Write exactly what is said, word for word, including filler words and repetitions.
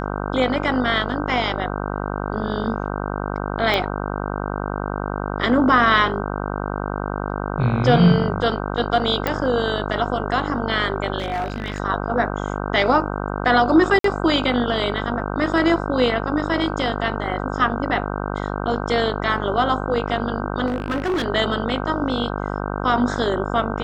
เรียนด้วยกันมาตั้งแต่แบบอืมอะไรอะอนุบาลอืจนจมนจนตอนนี้ก็คือแต่ละคนก็ทำงานกันแล้วใช่ไหมคะก็แบบแต่ว่าแต่เราก็ไม่ค่อยได้คุยกันเลยนะคะแบบไม่ค่อยได้คุยแล้วก็ไม่ค่อยได้เจอกันแต่ทุกครั้งที่แบบเราเจอกันหรือว่าเราคุยกันมันมันมันก็เหมือนเดิมมันไม่ต้องมีความเขินความเก